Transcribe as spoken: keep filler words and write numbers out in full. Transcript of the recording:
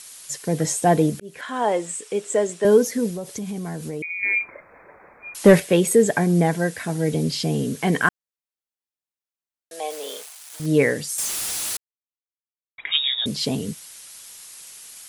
for the study because it says those who look to him are radiant. Their faces are never covered in shame. And I many years in shame.